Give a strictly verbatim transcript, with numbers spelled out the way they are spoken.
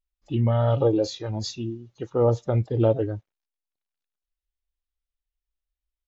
última relación así que fue bastante larga.